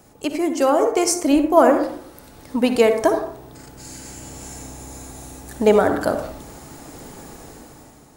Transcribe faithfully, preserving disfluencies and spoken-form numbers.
If you join this three point, we get the demand curve.